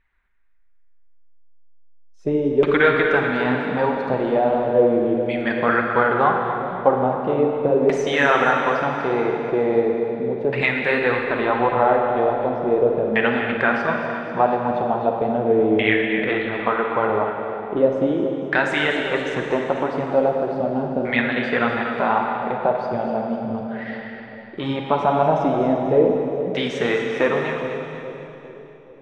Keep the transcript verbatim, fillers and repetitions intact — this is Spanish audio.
Sí, yo creo que también me gustaría revivir mi mejor recuerdo, por más que tal vez sí habrá cosas que, que mucha gente le gustaría borrar, yo considero que al menos en mi caso vale mucho más la pena revivir el mejor recuerdo. Y así casi el, el setenta por ciento de las personas también eligieron esta, esta opción, la misma. Y pasando a la siguiente, dice ser un